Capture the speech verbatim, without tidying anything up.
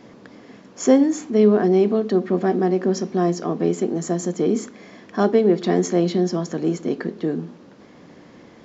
since they were unable to provide medical supplies or basic necessities, helping with translations was the least they could do.